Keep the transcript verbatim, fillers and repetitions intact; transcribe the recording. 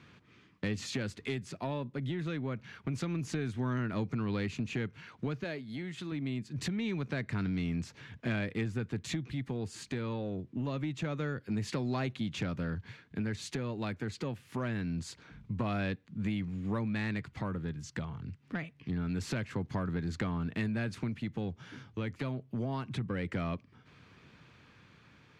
It's just, it's all, like usually what, when someone says we're in an open relationship, what that usually means, to me, what that kind of means uh, is that the two people still love each other and they still like each other and they're still, like, they're still friends, but the romantic part of it is gone. Right. You know, and the sexual part of it is gone. And that's when people, like, don't want to break up.